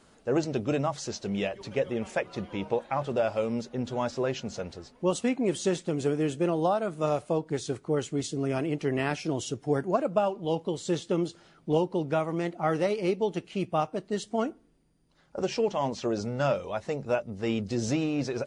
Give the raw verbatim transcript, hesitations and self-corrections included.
There isn't a good enough system yet to get the infected people out of their homes into isolation centres. Well, speaking of systems, there's been a lot of uh, focus, of course, recently on international support. What about local systems, local government? Are they able to keep up at this point? The short answer is no. I think that the disease is